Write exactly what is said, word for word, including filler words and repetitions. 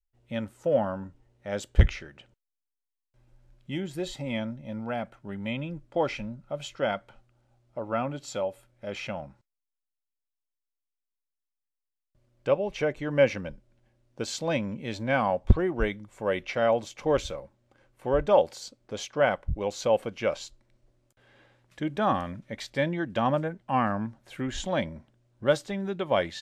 and form as pictured. Use this hand and wrap remaining portion of strap around itself as shown. Double check your measurement. The sling is now pre-rigged for a child's torso. For adults, the strap will self-adjust. To don, extend your dominant arm through sling, resting the device